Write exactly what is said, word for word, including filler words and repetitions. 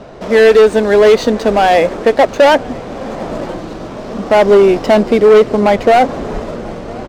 Here it is in relation to my pickup truck. I'm probably ten feet away from my truck.